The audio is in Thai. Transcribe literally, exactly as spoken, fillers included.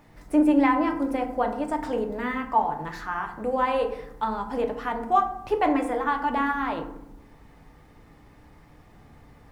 จริงๆแล้วเนี่ยคุณเจควรที่จะคลีนหน้าก่อนนะคะด้วยผลิตภัณฑ์พวกที่เป็นไมเซล่าก็ได้